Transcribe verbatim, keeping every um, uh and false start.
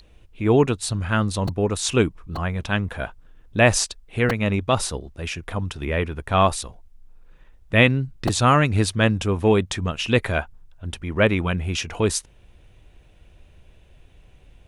He ordered some hands on board a sloop lying at anchor, lest, hearing any bustle, they should come to the aid of the castle. Then, desiring his men to avoid too much liquor, and to be ready when he should hoist